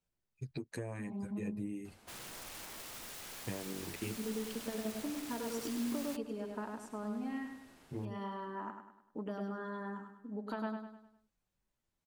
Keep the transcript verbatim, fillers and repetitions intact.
Itu Kak yang terjadi. Dan itu Jadi kita pun harus improve gitu ya Kak, soalnya hmm. ya udah mah bukan